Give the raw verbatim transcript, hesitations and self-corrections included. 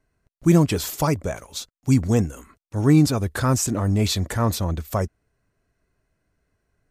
We don't just fight battles, we win them. Marines are the constant our nation counts on to fight